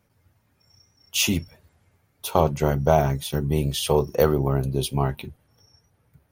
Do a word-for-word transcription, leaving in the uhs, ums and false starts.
Cheap, taut dry bags are being sold everywhere in this market.